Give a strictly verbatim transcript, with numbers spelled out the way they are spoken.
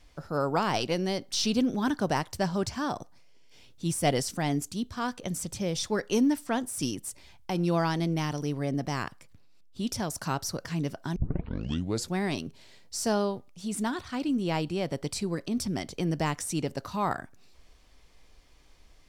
her a ride and that she didn't want to go back to the hotel. He said his friends Deepak and Satish were in the front seats and Joran and Natalie were in the back. He tells cops what kind of underwear he was wearing, so he's not hiding the idea that the two were intimate in the back seat of the car.